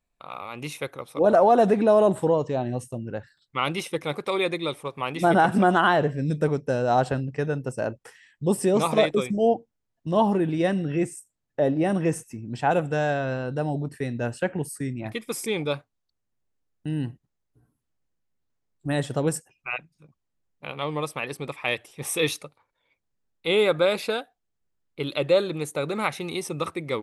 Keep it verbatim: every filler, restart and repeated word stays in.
آه، ما عنديش فكره ولا بصراحه. ولا دجله ولا الفرات يعني يا اسطى من الاخر. ما عنديش فكره، انا كنت اقول يا دجله الفرات، ما عنديش ما فكره انا ما انا بصراحه. عارف ان انت كنت عشان كده انت سألت. بص يا نهر اسطى، ايه طيب؟ اسمه نهر اليانغست. اليانغستي، مش عارف ده ده موجود فين، ده شكله الصين يعني. اكيد في الصين ده. امم ماشي، طب اسأل. انا اول مره اسمع الاسم ده في حياتي بس قشطه. ايه يا باشا الاداه اللي بنستخدمها عشان نقيس الضغط الجوي؟